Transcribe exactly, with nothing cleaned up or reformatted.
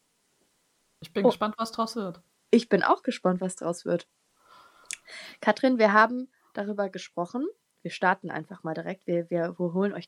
Ich bin oh. gespannt, was draus wird. Ich bin auch gespannt, was draus wird. Katrin, wir haben darüber gesprochen. Wir starten einfach mal direkt. Wir, wir, wir holen euch